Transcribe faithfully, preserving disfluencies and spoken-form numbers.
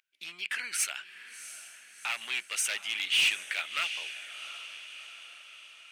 и не крыса. А мы посадили щенка на пол